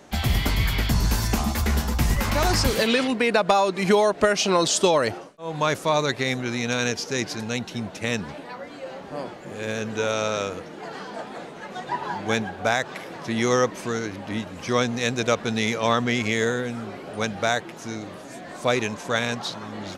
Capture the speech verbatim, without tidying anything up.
Tell us a little bit about your personal story. Oh, my father came to the United States in nineteen ten. Oh. And uh, went back to Europe for, he joined, ended up in the army here and went back to fight in France and was